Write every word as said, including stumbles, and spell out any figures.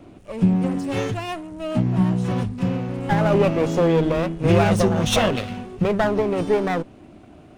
အားရရက်တွေဆိုရင်လည်းနေရာစုံရှောက်လေမင်းတောင်းတဲ့နေတွေ့မှာ